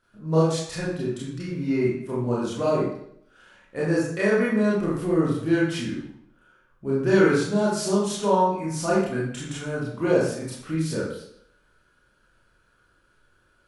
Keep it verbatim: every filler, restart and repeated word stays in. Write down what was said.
much tempted to deviate from what is right. And as every man prefers virtue, when there is not some strong incitement to transgress its precepts,